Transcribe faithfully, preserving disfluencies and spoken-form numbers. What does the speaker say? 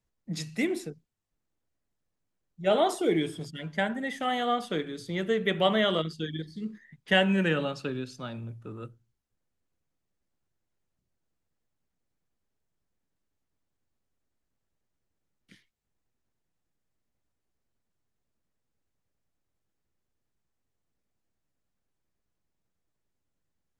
Ciddi misin? Yalan söylüyorsun sen. Kendine şu an yalan söylüyorsun. Ya da bir bana yalan söylüyorsun. Kendine de yalan söylüyorsun aynı noktada.